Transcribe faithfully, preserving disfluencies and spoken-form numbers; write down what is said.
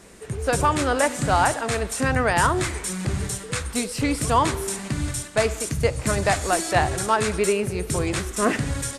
So if I'm on the left side, I'm going to turn around, do two stomps, basic step coming back like that. And it might be a bit easier for you this time.